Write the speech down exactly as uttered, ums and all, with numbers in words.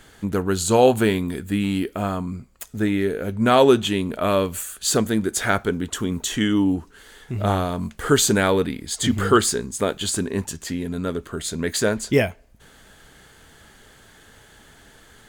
the resolving, the um, the acknowledging of something that's happened between two mm-hmm. um, personalities, two mm-hmm. persons, not just an entity and another person. Make sense? Yeah.